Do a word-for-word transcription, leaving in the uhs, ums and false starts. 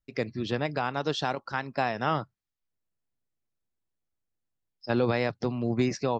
Confusion है, गाना तो शाहरुख खान का है ना। चलो भाई, अब तुम मूवीज के